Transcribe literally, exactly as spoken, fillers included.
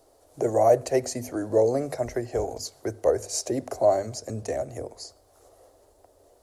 The ride takes you through rolling country hills with both steep climbs and downhills.